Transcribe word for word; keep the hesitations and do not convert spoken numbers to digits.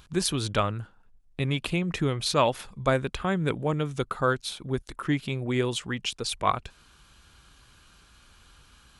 This was done, and he came to himself by the time that one of the carts with the creaking wheels reached the spot.